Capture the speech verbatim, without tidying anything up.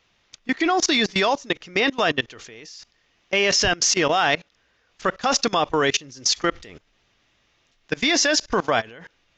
You can also use the alternate command line interface, A S M C L I, for custom operations and scripting. The V S S provider